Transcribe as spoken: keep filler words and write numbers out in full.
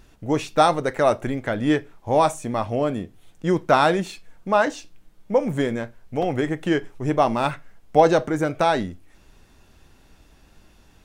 gostava daquela trinca ali, Rossi, Marrone e o Tales, mas vamos ver, né? Vamos ver o que, que o Ribamar pode apresentar aí.